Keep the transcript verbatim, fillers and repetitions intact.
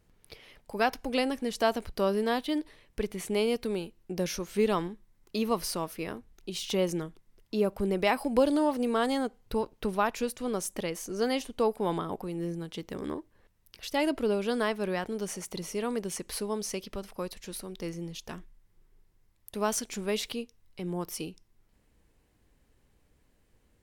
Когато погледнах нещата по този начин, притеснението ми да шофирам и в София изчезна. И ако не бях обърнала внимание на това чувство на стрес за нещо толкова малко и незначително, щях да продължа най-вероятно да се стресирам и да се псувам всеки път, в който чувствам тези неща. Това са човешки емоции.